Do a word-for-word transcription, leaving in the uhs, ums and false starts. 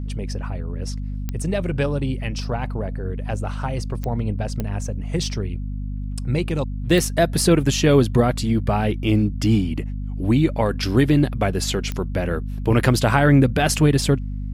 which makes it higher risk, its inevitability and track record as the highest performing investment asset in history make it a... This episode of the show is brought to you by Indeed. We are driven by the search for better, but when it comes to hiring, the best way to search